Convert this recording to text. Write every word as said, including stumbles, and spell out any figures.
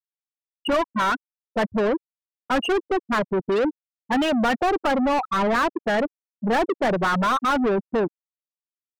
ચોખા, કઠોળ, અશુદ્ધ ખાદ્ય તેલ અને બટર પરનો આયાત કર રદ કરવામાં આવ્યો છે.